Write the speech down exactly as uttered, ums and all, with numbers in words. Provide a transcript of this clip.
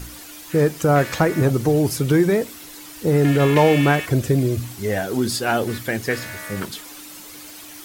that uh, Clayton had the balls to do that, and a long mark continued. Yeah, it was uh, it was a fantastic performance.